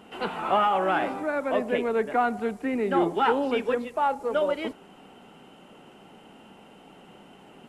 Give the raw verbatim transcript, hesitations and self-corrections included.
All right. It doesn't have anything okay. with a concertina, no, you well, fool. See, it's impossible. You, no, it is.